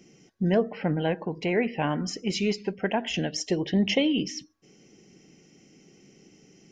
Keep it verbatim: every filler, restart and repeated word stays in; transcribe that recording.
Milk from local dairy farms is used for production of Stilton cheese.